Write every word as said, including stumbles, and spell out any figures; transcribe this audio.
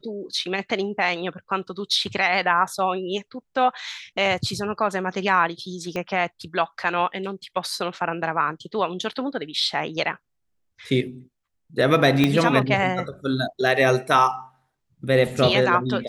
tu ci metta l'impegno, per quanto tu ci creda, sogni e tutto, eh, ci sono cose materiali, fisiche che ti bloccano e non ti possono far andare avanti. Tu a un certo punto devi scegliere. Sì, eh, vabbè, diciamo, diciamo che è che... diventato quella- la realtà vera e Sì, propria della esatto. vita.